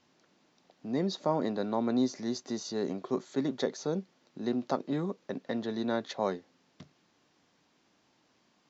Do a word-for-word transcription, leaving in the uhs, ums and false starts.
Names found in The nominees' list This Year include Philip Jackson Lui Tuck Yew and Angelina Choy